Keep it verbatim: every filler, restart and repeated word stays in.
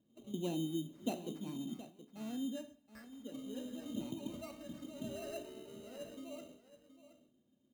when you set the plan. And, and,